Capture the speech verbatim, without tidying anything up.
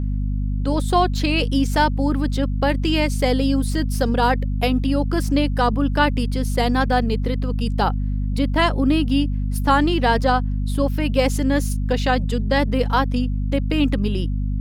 दो सौ छे ईसा पूर्व च परतियै सेलेयूसिद सम्राट एंटिओकस ने काबुल घाटी च सैना दा नेतृत्व कीता, जित्थै उ'नें गी स्थानी राजा सोफेगैसेनस कशा जुद्धै दे हाथी ते भेंट मिली।